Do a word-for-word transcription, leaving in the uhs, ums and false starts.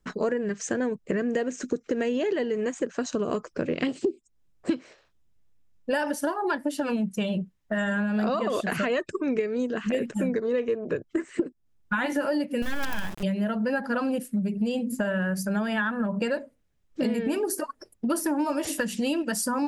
حوار النفسنة والكلام ده، بس كنت ميالة للناس الفشلة اكتر يعني. لا بصراحة هم الفشل ممتعين، فأنا ما اه، انكرش بصراحة. حياتهم جميلة، حياتهم جدا. جميلة جدا. عايزة أقول لك إن أنا يعني ربنا كرمني في باتنين في ثانوية عامة وكده. الاتنين مستوى، بص هما مش فاشلين بس هم